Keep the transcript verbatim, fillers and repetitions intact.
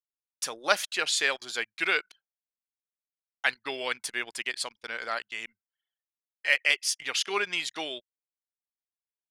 to lift yourselves as a group and go on to be able to get something out of that game. It, it's you're scoring these goals